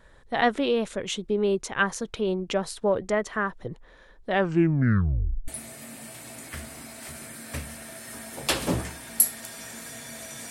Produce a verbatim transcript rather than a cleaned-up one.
that every effort should be made to ascertain just what did happen, that every